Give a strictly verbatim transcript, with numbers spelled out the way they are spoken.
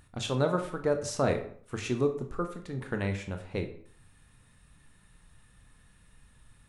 I shall never forget the sight, for she looked the perfect incarnation of hate.